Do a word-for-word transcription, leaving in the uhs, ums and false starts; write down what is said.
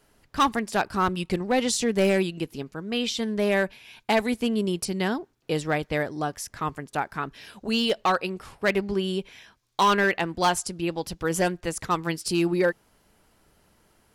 conference dot com. You can register there. You can get the information there. Everything you need to know is right there at lux conference dot com. We are incredibly honored and blessed to be able to present this conference to you. We are